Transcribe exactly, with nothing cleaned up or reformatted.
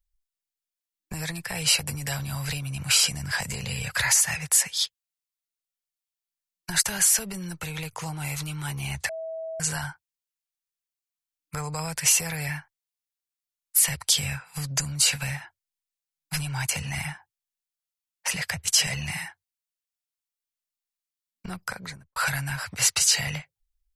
Наверняка еще до недавнего времени мужчины находили ее красавицей. Но что особенно привлекло мое внимание, это глаза. Голубовато-серые, цепкие, вдумчивые, внимательные, слегка печальные. Но как же на похоронах без печали?